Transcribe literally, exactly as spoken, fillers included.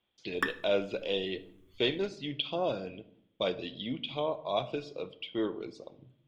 Listed as a Famous Utahn by the Utah Office of Tourism.